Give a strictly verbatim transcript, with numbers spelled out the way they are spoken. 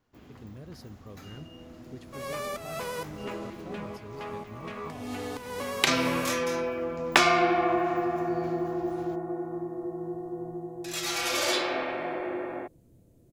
in medicine program, which presents platforms and performances at no cost.